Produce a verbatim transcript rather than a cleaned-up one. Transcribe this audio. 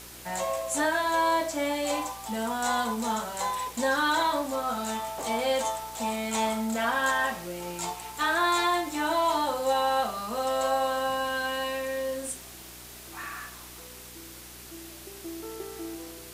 hesitate no more, no more. It cannot wait. I'm yours. Wow.